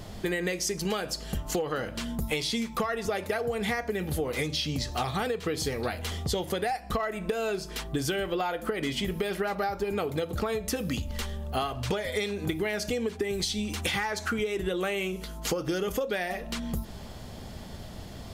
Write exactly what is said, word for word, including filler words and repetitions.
in the next six months for her. And she, Cardi's like, that wasn't happening before. And she's one hundred percent right. So for that, Cardi does deserve a lot of credit. Is she the best rapper out there? No, never claimed to be. Uh, but in the grand scheme of things, she has created a lane for good or for bad.